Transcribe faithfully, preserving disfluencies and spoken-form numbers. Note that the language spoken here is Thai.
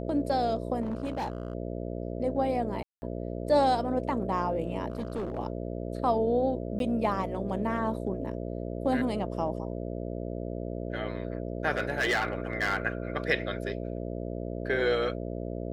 คุณเจอคนที่แบบ เรียกว่ายังไง เจอมนุษย์ต่างดาวอย่างเงี้ยจู่ๆอะเขาบินญาณลงมาหน้าคุณอะคุณทำไงกับเขาคะเอิ่มถ้าสัญชาตญาณผมทำงานนะผมก็เพ่นก่อนสิ คือ